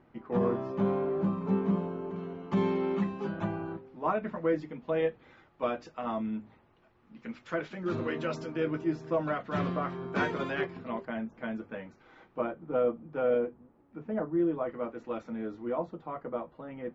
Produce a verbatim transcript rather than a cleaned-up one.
chords. A lot of different ways you can play it, but um, you can try to finger it the way Justin did with his thumb wrapped around the back of the neck and all kinds kinds of things. But the the the thing I really like about this lesson is we also talk about playing it